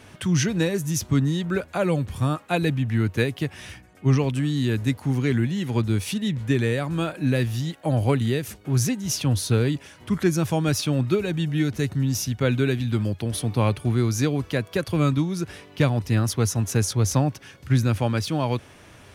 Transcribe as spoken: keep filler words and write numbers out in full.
Tout jeunesse disponible à l'emprunt à la bibliothèque. Aujourd'hui, découvrez le livre de Philippe Delerme, La vie en relief, aux éditions Seuil. Toutes les informations de la bibliothèque municipale de la ville de Menton sont à retrouver au zéro quatre quatre-vingt-douze quarante et un soixante-seize soixante. Plus d'informations à retrouver